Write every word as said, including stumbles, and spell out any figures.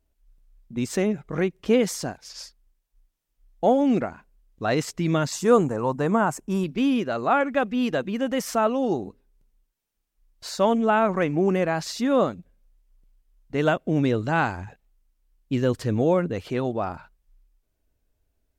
dice riquezas, honra, la estimación de los demás y vida, larga vida, vida de salud, son la remuneración de la humildad y del temor de Jehová.